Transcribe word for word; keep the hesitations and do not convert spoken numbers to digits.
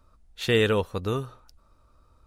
Şeýeri okudy.